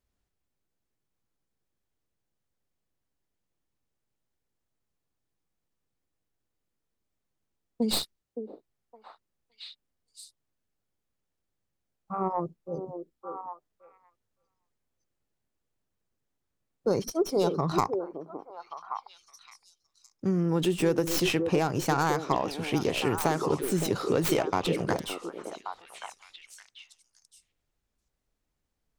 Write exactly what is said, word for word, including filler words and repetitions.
但是，哦，对，对，心情也很好。嗯，我就觉得其实培养一项爱好，就是也是在和自己和解吧，这种感觉。